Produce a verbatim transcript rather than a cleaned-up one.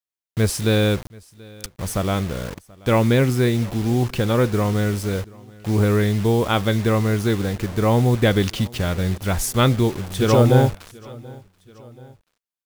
مثل مثلا درامرز این گروه کنار درامرز گروه رینبو اولین درامرزایی بودن که درامو دبل کیک کردن، رسما دو درامو